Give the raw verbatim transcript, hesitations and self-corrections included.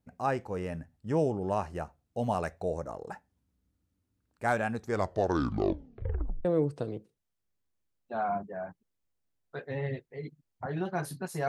aikojen joululahja omalle kohdalle? Käydään nyt vielä parilla. No me gusta a mí. Ya, ya. Eh, eh, hay una canción que se llama